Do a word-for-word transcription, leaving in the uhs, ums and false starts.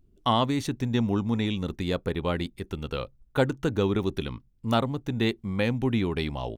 ആവേശത്തിന്റെ മുൾമുനയിൽ നിർത്തിയ പരിപാടി എത്തുന്നത് കടുത്ത ഗൗരവത്തിലും നർമ്മത്തിന്റെ മേമ്പൊടിയോടെയുമാവും